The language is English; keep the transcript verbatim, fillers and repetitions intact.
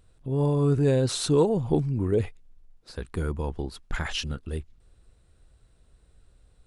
"Oh, they're so hungry," said Gobobbles passionately.